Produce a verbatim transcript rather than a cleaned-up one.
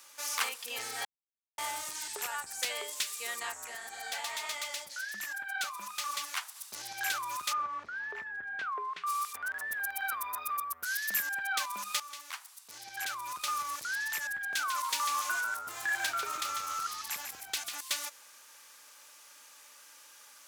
Shaking the clock says you're not gonna last.